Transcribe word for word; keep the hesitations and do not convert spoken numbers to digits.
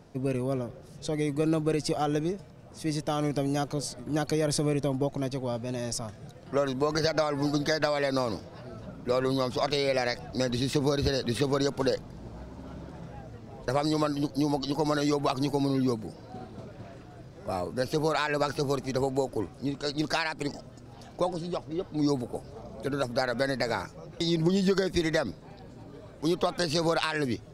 bëri wala soog yi gën na bëri ci àll bi fii si temps bi tam ñàkk ñàkk yar safari tam bokk na ci quoi benn instant. loolu boo gisee dawal buñ koy dawalee noonu loolu ñoom su oto yi la rek mais du si chauffeur yi de du chauffeur yëpp de dafa am ñu mën ñu ko mën a yóbbu ak ñu ko mënul yóbbu waaw de chauffeur àll ba ak chauffeur fii dafa bokkul ñun ñun car rapide kooku si jox bi yëpp mu yóbbu ko te du def dara benn dégât. ñun bu ñu jógee fii di dem bu ñu toppee chauffeur àll bi